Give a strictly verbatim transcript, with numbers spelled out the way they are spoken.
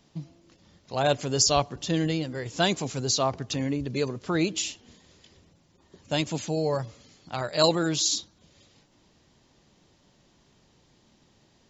Glad for this opportunity and very thankful for this opportunity to be able to preach. Thankful for our elders